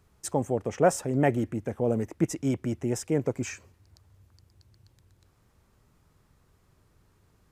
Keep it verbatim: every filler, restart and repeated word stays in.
diszkomfortos lesz, ha én megépítek valamit pici építészként a kis